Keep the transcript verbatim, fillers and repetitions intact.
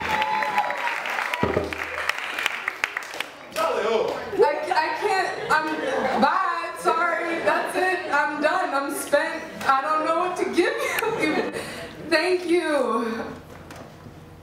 I, I can't, I'm, bye, sorry, that's it, I'm done, I'm spent, I don't know what to give you. Thank you.